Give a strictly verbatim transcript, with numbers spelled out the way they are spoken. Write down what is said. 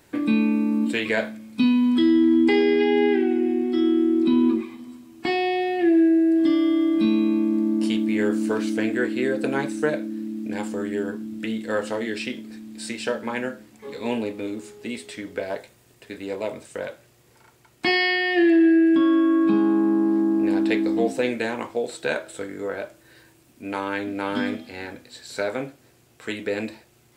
So you got keep your first finger here at the ninth fret. Now for your B or sorry your C sharp minor, you only move these two back to the eleventh fret. Now take the whole thing down a whole step, so you're at nine, nine, and seven. Pre-bend